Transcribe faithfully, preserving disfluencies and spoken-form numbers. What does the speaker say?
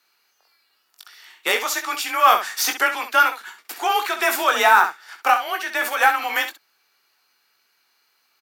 E aí você continua se perguntando, como que eu devo olhar? Para onde eu devo olhar no momento